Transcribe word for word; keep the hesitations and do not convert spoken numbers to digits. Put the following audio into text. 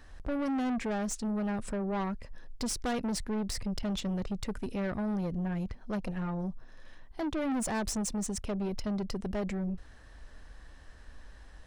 But when Ned dressed and went out for a walk, despite Miss Greeb's contention that he took the air only at night, like an owl, and during his absence Missus Kebby attended to the bedroom,